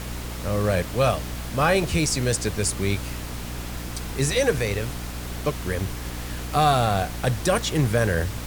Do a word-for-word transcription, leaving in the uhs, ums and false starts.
Alright, well, my In Case You Missed It this week is innovative, but grim. Uh, a Dutch inventor